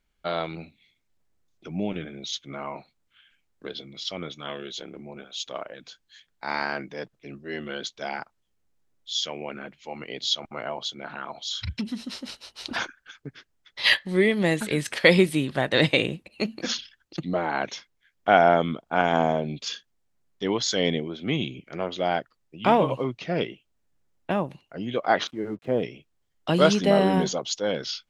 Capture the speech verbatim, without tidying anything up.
Um, the morning is now risen. The sun has now risen. The morning has started, and there have been rumors that someone had vomited somewhere else in the house. Rumors is crazy, by the way. It's mad. Um, and they were saying it was me, and I was like, "Are you Oh, lot okay? oh, Are you lot actually okay?" are you Firstly, my room the is upstairs.